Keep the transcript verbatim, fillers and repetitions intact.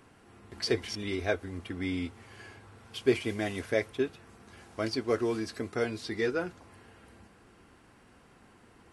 exceptionally having to be specially manufactured. Once you've got all these components together,